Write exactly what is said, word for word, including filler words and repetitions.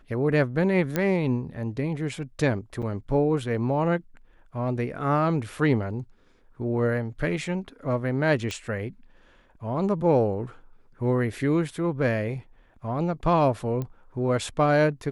It would have been a vain and dangerous attempt to impose a monarch on the armed freemen, who were impatient of a magistrate, on the bold, who refused to obey, on the powerful, who aspired to